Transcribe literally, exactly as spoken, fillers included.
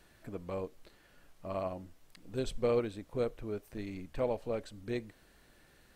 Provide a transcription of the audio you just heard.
of the boat. Um, this boat is equipped with the Teleflex Big